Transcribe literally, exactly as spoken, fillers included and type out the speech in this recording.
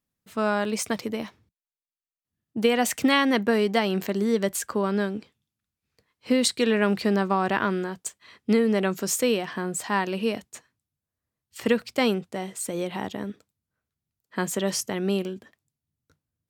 Får lyssna till det. Deras knän är böjda inför livets konung. Hur skulle de kunna vara annat nu när de får se hans härlighet? Frukta inte, säger Herren. Hans röst är mild.